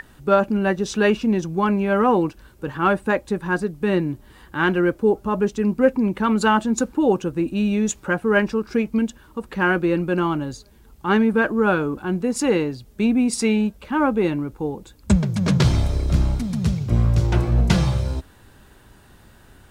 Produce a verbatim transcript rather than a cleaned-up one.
Burton legislation is one year old, but how effective has it been? And a report published in Britain comes out in support of the E U's preferential treatment of Caribbean bananas. I'm Yvette Rowe, and this is B B C Caribbean Report.